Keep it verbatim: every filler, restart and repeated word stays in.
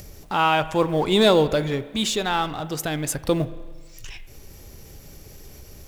a formou e-mailov, takže píšte nám a dostaneme sa k tomu.